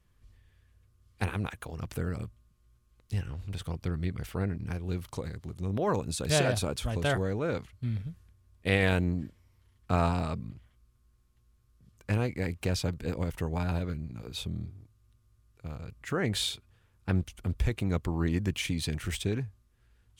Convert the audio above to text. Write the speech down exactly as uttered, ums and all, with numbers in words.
And I'm not going up there to, you know, I'm just going up there to meet my friend. And I live, I live in the Morelands, I yeah, said, yeah, so that's right close there. to where I lived. Mm-hmm. And, um, and I, I guess I, after a while having uh, some uh, drinks, I'm I'm picking up a read that she's interested.